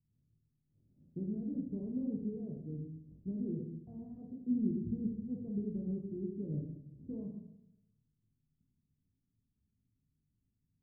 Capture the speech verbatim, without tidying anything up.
Men när du tar emot Jesus, när du är i Kristus som Bibeln uttrycker det, så